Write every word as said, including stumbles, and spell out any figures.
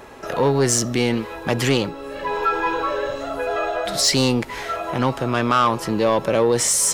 Always been my dream to sing and open my mouth in the opera. I was